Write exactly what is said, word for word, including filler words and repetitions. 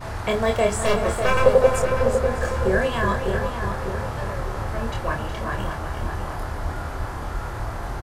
And like I said, it's clearing out from twenty twenty.